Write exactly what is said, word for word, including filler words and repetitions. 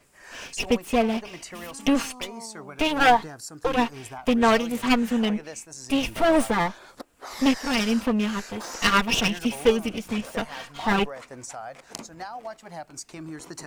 spezielle Duftdinger oder den Leute, das haben so einen Diffuser. Eine Freundin von mir hat das. Ah, wahrscheinlich die Susi ist nicht so heute.